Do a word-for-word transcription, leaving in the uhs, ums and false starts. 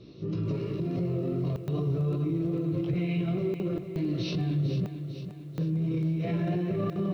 Although you came away to me, I